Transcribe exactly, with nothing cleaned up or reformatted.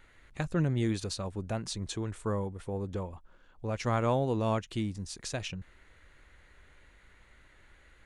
Catherine amused herself with dancing to and fro before the door, while I tried all the large keys in succession.